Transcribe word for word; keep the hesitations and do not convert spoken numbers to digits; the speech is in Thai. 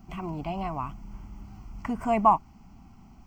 ทำงี้ได้ไงวะคือเคยบอก